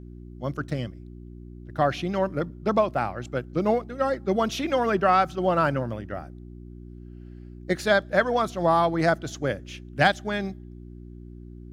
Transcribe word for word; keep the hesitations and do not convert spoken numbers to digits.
one for Tammy. The car she normally, they're, they're both ours, but the, right, the one she normally drives, the one I normally drive. Except every once in a while we have to switch. That's when